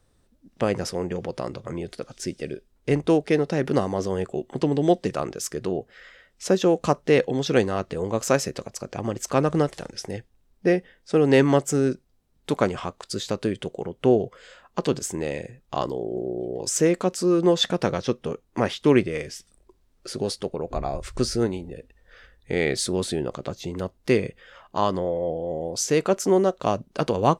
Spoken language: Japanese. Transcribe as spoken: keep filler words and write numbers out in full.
マイナス音量ボタンとかミュートとかついてる円筒形のタイプの Amazon Echo もともと持ってたんですけど、最初買って面白いなって音楽再生とか使ってあんまり使わなくなってたんですね。で、それを年末とかに発掘したというところと、あとですね、あのー、生活の仕方がちょっと、まあ一人で過ごすところから複数人で、えー、過ごすような形になって、あのー、生活の中、あとはワー